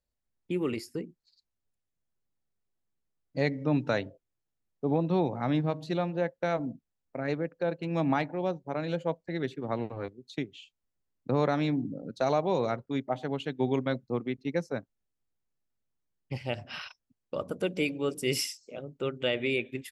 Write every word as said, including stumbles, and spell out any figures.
কি বলিস তুই? একদম তাই। তো বন্ধু, আমি ভাবছিলাম যে একটা প্রাইভেট কার কিংবা মাইক্রোবাস ভাড়া নিলে সব থেকে বেশি ভালো হয়, বুঝছিস? ধর আমি চালাবো আর তুই পাশে বসে গুগল ম্যাপ ধরবি, ঠিক আছে? কথা তো ঠিক বলছিস। এখন তোর ড্রাইভিং একদিন